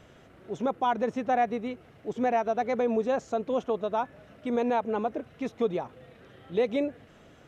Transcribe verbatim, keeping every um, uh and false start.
उसमें पारदर्शिता रहती थी, उसमें रहता था कि भाई मुझे संतुष्ट होता था कि मैंने अपना मत किसको दिया। लेकिन